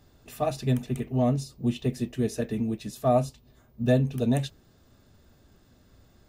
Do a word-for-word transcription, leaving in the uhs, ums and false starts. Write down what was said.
First, you can click it once, which takes it to a setting which is fast, then to the next